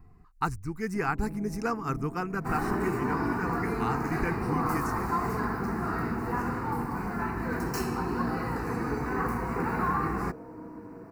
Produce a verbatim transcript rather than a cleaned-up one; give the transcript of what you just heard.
আজ দু কেজি আটা কিনেছিলাম আর দোকানদার তার সঙ্গে বিনামূল্যে আমাকে আধ লিটার ঘি দিয়েছে।